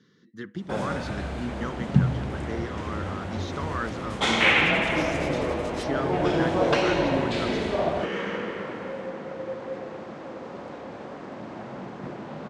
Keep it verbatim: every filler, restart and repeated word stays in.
There are people, honestly, that need no introduction, but they are uh, the stars of the show ninety-five Sports Update.